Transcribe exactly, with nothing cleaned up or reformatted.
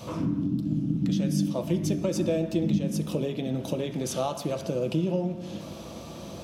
Geschätzte Frau Vizepräsidentin, geschätzte Kolleginnen und Kollegen des Rats wie auch der Regierung,